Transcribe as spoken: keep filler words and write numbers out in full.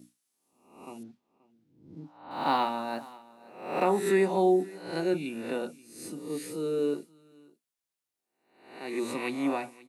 啊，到最后那个女的是不是啊有什么意外？